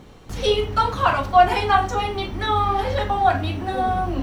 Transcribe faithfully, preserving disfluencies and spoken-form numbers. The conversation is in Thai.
ที่ต้องขอรบกวนให้น้องช่วยนิดนึงให้ช่วยโปรโมทนิดนึง